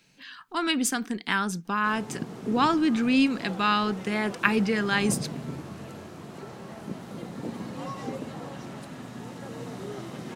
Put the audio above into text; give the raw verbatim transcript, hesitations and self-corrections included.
or maybe something else. But while we dream about that idealized